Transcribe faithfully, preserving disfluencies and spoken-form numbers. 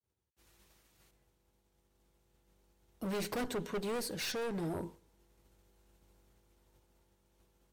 We've got to produce a show now.